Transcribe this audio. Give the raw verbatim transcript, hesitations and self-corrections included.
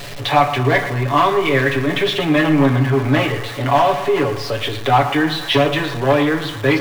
to talk directly on the air to interesting men and women who have made it in all fields such as doctors, judges, lawyers,